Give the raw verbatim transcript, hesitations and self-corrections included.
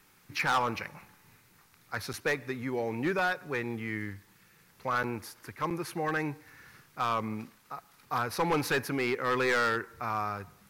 challenging. I suspect that you all knew that when you planned to come this morning. Um, uh, someone said to me earlier, uh,